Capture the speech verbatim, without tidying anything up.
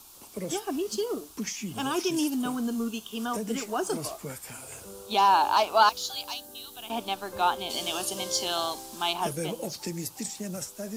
Yeah, me too. And I didn't even know when the movie came out that it was a book. Yeah, I well actually I knew, but I had never gotten it, and it wasn't until my husband